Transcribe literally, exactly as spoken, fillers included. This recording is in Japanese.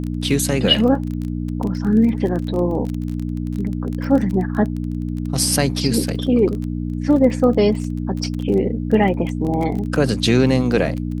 きゅうさいぐらい。小学校さんねん生だと、ろくそうですね、はっさい、きゅうさい。きゅうそうです、そうです。はち、きゅうぐらいですね。これはじゃあじゅうねんぐらい。